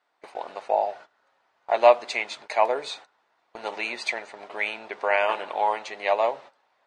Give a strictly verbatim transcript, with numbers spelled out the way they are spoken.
beautiful in the fall. I love the change in colors, when the leaves turn from green to brown and orange and yellow,